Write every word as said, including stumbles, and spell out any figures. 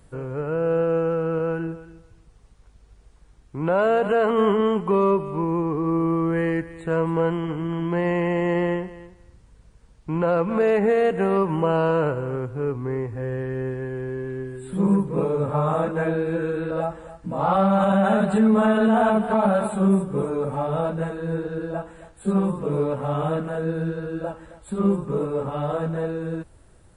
न रंगो बुए चमन में न मेहरो माह में है। सुब्हानल्लाह माजमला का सुब्हानल्लाह सुब्हानल्लाह सुब्हानल्लाह।